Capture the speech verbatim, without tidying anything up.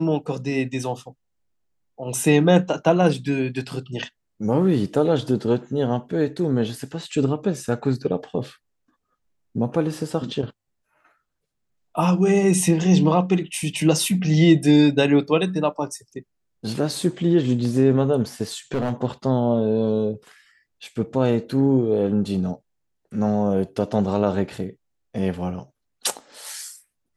encore des, des enfants. En C M un, t'as, t'as l'âge de, de te retenir. Bah oui, t'as l'âge de te retenir un peu et tout, mais je sais pas si tu te rappelles, c'est à cause de la prof. Il m'a pas laissé sortir. Ah ouais, c'est vrai, je me rappelle que tu, tu l'as supplié de, d'aller aux toilettes et n'a pas accepté. Je la suppliais, je lui disais, Madame, c'est super important, euh, je peux pas et tout. Elle me dit non, non, euh, t'attendras la récré. Et voilà.